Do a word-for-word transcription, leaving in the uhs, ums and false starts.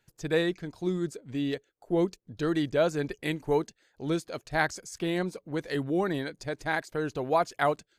today concludes the, quote, dirty dozen, end quote, list of tax scams with a warning to taxpayers to watch out